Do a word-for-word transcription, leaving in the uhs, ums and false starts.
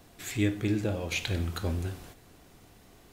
vier Bilder ausstellen konnte.